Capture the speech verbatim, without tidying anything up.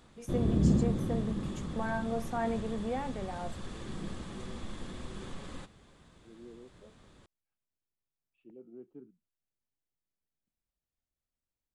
Bizim bir çiçeksin, bir küçük marangozhane gibi bir yer de lazım. Bir şeyler üretirdim.